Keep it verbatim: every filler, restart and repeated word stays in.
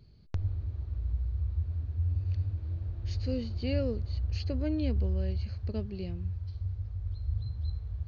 что сделать чтобы не было этих проблем